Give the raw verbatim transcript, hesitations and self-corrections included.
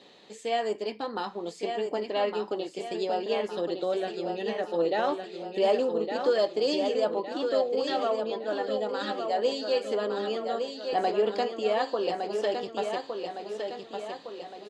sea de tres mamás, uno siempre encuentra a alguien con el que se lleva bien, sobre todo en las reuniones de apoderados, que hay un grupito de a tres y de a poquito una va uniendo a la amiga más amiga de ella y se van uniendo la mayor cantidad con la excusa de que pase